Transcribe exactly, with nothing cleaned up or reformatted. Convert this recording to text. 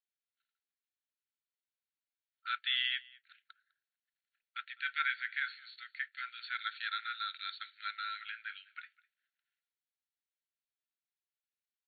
¿A ti, a ti te parece que es justo que cuando se refieran a la raza humana hablen del hombre?